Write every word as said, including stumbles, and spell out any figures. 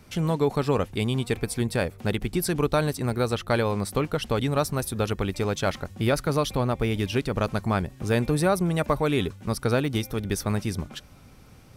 Очень много ухажеров, и они не терпят слюнтяев. На репетиции брутальность иногда зашкаливала настолько, что один раз в Настю даже полетела чашка. И я сказал, что она поедет жить обратно к маме. За энтузиазм меня похвалили, но сказали действовать без фанатизма.